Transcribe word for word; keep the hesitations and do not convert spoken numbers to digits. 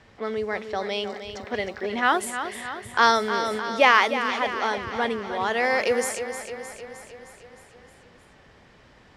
when we weren't filming to put in a greenhouse. Um, yeah, and we had um, running water. It was.